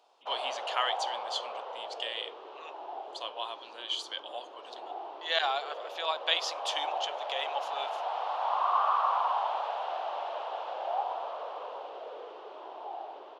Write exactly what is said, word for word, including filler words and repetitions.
But he's a character in this Hundred Thieves game. Mm. It's like, what happens then? It's just a bit awkward, isn't it? Yeah, I, I feel like basing too much of the game off of...